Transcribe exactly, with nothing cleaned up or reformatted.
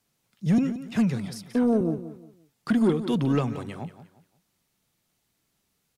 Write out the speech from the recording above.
윤현경이었습니다. 오. 그리고요, 또 놀라운 건요,